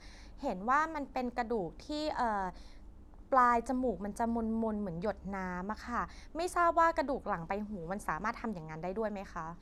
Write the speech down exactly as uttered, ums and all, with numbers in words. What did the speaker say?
เห็นว่ามันเป็นกระดูกที่เอ่อปลายจมูกมันจะมนๆเหมือนหยดน้ำอะค่ะไม่ทราบว่ากระดูกหลังใบหูมันสามารถทำอย่างนั้นได้ด้วยไหมคะ